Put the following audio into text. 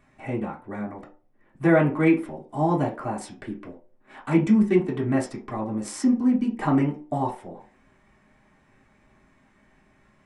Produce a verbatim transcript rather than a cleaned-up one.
Haydock rattled. They're ungrateful, all that class of people. I do think the domestic problem is simply becoming awful.